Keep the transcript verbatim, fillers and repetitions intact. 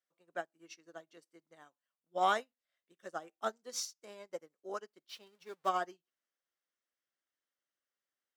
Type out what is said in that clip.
talking about the issues that I just did now. Why? Because I understand that in order to change your body,